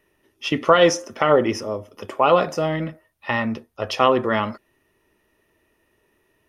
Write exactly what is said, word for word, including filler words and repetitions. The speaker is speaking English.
She praised the parodies of "The Twilight Zone" and "A Charlie Brown".